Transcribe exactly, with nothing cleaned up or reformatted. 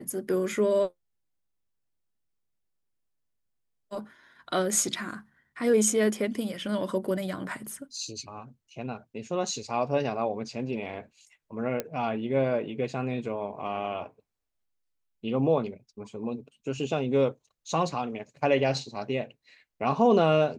子，比如说呃喜茶，还有一些甜品也是那种和国内一样的牌子。喜茶，天呐，你说到喜茶，我突然想到我们前几年我们这儿啊、一个一个像那种啊、一个 mall 里面怎么什么，就是像一个商场里面开了一家喜茶店，然后呢，